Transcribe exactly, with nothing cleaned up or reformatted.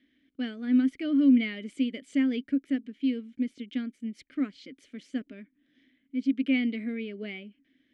Well, I must go home now to see that Sally cooks up a few of Mister Johnson's crotchets for supper. And she began to hurry away.